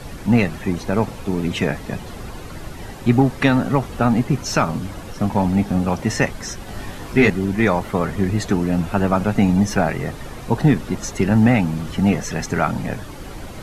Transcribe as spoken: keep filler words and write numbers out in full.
nedfrysta råttor i köket. I boken Råttan i pizzan, som kom nittonhundraåttiosex, redogjorde jag för hur historien hade vandrat in i Sverige och knutits till en mängd kinesrestauranger.